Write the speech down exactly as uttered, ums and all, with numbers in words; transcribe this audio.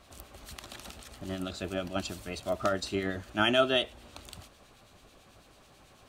And then it looks like we have a bunch of baseball cards here. Now I know that